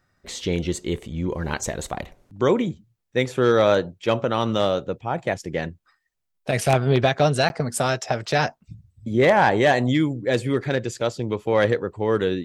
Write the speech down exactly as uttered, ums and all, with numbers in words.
exchanges if you are not satisfied. Brody, thanks for uh, jumping on the, the podcast again. Thanks for having me back on, Zach. I'm excited to have a chat. Yeah, yeah. And you, as we were kind of discussing before I hit record, uh,